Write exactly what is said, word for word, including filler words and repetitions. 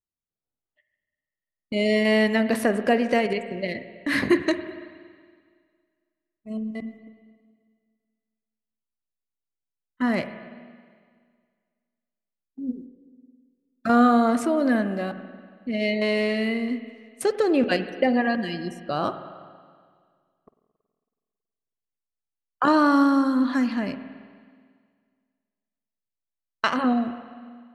えー、なんか授かりたいですね。えーはい。うん。ああ、そうなんだ。えー、外には行きたがらないですか？ああー、はいはい。ああ、